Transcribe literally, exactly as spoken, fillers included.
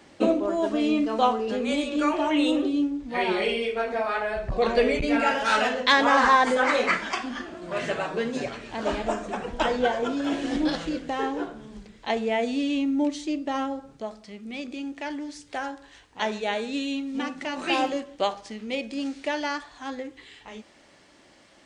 Portamidin kau muling. Hai, bagaimana? Portamidin kau anak ada. Sebab dunia. Ada yang ayai musibau, ayai musibau, portamidin kalustau, ayai makabale, portamidin kalahale.